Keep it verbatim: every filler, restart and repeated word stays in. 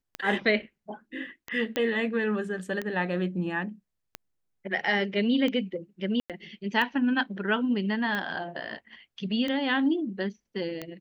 عارفاه. من اجمل المسلسلات اللي عجبتني يعني. لا جميلة جدا جميلة. انت عارفة ان انا بالرغم من ان انا آه، كبيرة يعني، بس